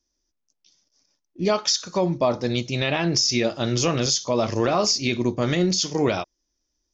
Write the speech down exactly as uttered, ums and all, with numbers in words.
Llocs que comporten itinerància en zones escolars rurals i agrupaments rurals.